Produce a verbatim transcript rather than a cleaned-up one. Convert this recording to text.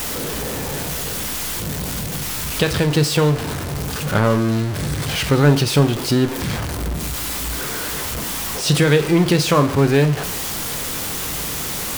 Quatrième question. Euh, je poserai une question du type... Si tu avais une question à me poser,